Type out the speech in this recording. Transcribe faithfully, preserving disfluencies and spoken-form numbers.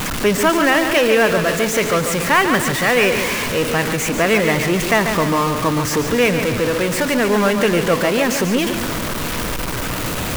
¿Pensó alguna vez que iba a convertirse en concejal, más allá de eh, participar en las listas como, como suplente? ¿Pero pensó que en algún momento le tocaría asumir?